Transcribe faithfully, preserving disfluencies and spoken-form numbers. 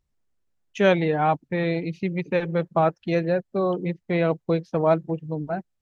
चलिए आपसे इसी विषय पे बात किया जाए तो इस पे आपको एक सवाल पूछ लूँ मैं।